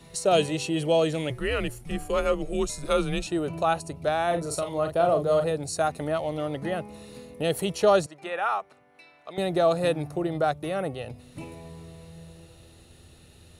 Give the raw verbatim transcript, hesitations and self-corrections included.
Those issues while he's on the ground. If, if I have a horse that has an issue with plastic bags or something like that, I'll go ahead and sack him out when they're on the ground. Now if he tries to get up, I'm going to go ahead and put him back down again.